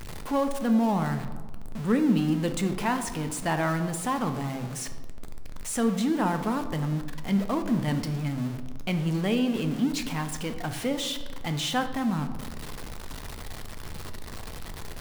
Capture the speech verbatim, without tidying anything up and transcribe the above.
Quoth the Moor, "Bring me the two caskets that are in the saddlebags." So Judar brought them and opened them to him, and he laid in each casket a fish and shut them up.